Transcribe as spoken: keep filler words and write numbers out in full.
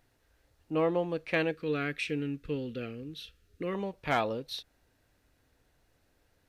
normal mechanical action and pull downs, normal pallets,